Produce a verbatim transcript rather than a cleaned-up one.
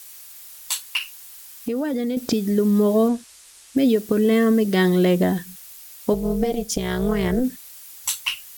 Iwaco ni tic lumoko me yubo lengo me gang lega obubedi ceng angwen.